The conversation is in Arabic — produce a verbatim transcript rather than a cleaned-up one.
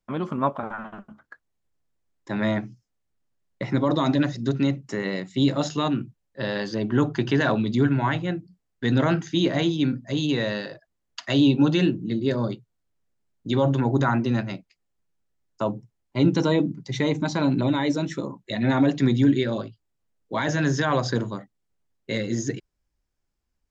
تعمله في الموقع عندك. تمام. احنا برضو عندنا في الدوت نت آه، في اصلا آه، زي بلوك كده او مديول معين بنرن فيه اي اي آه، اي موديل للاي اي. دي برضو موجوده عندنا هناك. طب انت طيب انت شايف مثلا لو انا عايز انشر، يعني انا عملت مديول اي اي وعايز انزله على سيرفر، آه، ازاي